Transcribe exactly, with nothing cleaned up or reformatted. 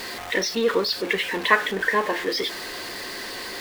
Das Virus wird durch Kontakt mit Körperflüssigkeiten